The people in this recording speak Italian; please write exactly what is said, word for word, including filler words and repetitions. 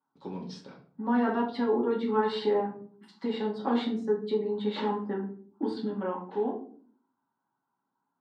komunista. Moja babcia urodziła się w tysiąc osiemset dziewięćdziesiątym ósmym roku.